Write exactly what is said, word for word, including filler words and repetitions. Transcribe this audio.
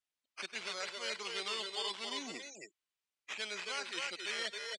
що ти живеш з твоєю дружиною в порозумінні. Ще не значить, що ти